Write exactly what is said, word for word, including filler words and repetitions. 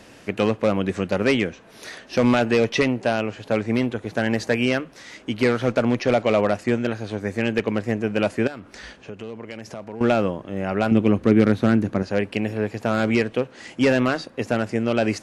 que todos podamos disfrutar de ellos. Son más de ochenta los establecimientos que están en esta guía y quiero resaltar mucho la colaboración de las asociaciones de comerciantes de la ciudad, sobre todo porque han estado por un lado eh, hablando con los propios restaurantes para saber quiénes son los que estaban abiertos y además están haciendo la distribución